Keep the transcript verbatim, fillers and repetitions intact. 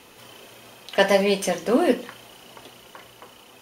Когда ветер дует,